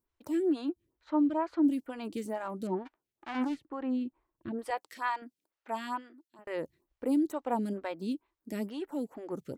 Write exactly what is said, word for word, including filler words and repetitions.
बिथांनि समब्रा समब्रिफोरनि गेजेराव दं अमरीश पुरी, आमजाद खान, प्राण आरो प्रेम च'पड़ामोन बायदि गागि फावखुंगुरफोर।